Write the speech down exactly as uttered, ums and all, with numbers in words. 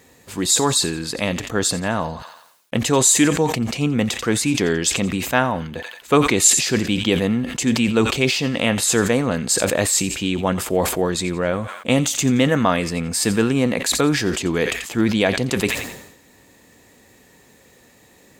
resources, and personnel. Until suitable containment procedures can be found, focus should be given to the location and surveillance of S C P one four four zero and to minimizing civilian exposure to it through the identification